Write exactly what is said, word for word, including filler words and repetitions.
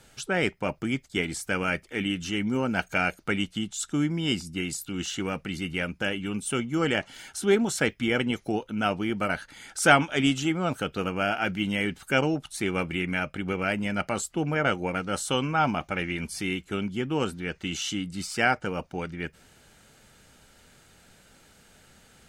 Считает попытки арестовать Ли Чжэ-мёна как политическую месть действующего президента Юн Сок-йоля своему сопернику на выборах. Сам Ли Чжэ-мён, которого обвиняют в коррупции во время пребывания на посту мэра города Соннама провинции Кёнгидо с две тысячи десятого по две тысячи